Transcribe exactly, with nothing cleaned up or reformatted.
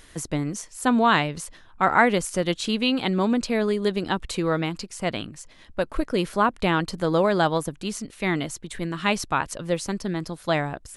Husbands, some wives, are artists at achieving and momentarily living up to romantic settings, but quickly flop down to the lower levels of decent fairness between the high spots of their sentimental flare-ups.